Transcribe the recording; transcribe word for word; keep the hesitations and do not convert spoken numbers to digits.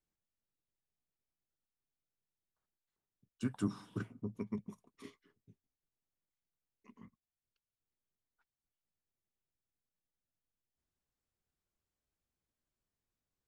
Du tout.